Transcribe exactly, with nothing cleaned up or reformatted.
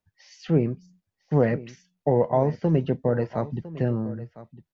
Shrimps, crabs are also major products of the town.